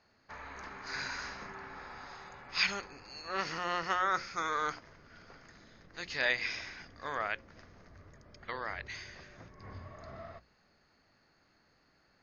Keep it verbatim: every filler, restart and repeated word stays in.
I don't... Okay. Alright. Alright.